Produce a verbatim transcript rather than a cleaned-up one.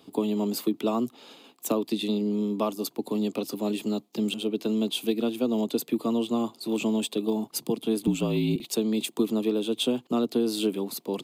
Spokojnie mamy swój plan. Cały tydzień bardzo spokojnie pracowaliśmy nad tym, żeby ten mecz wygrać. Wiadomo, to jest piłka nożna, złożoność tego sportu jest duża i chcemy mieć wpływ na wiele rzeczy, no ale to jest żywioł sport.